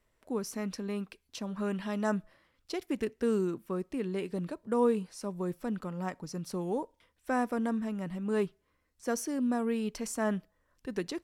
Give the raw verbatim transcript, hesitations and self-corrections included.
của Centrelink trong hơn hai năm, chết vì tự tử với tỷ lệ gần gấp đôi so với phần còn lại của dân số. Và vào năm hai không hai không, giáo sư Marie Tessan, từ tổ chức